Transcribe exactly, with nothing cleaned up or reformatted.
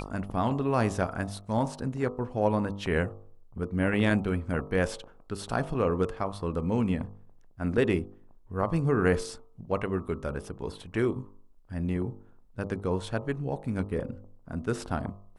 and found Eliza ensconced in the upper hall on a chair, with Marianne doing her best to stifle her with household ammonia, and Liddy rubbing her wrists, whatever good that is supposed to do. I knew that the ghost had been walking again, and this time